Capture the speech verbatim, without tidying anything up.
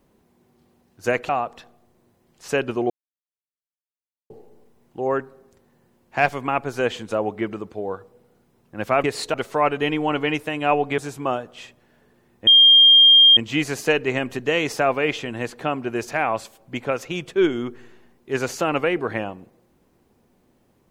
Zacchaeus said to the Lord, Lord, half of my possessions I will give to the poor. And if I have defrauded anyone of anything, I will give as much. And Jesus said to him, today salvation has come to this house, because he too is a son of Abraham.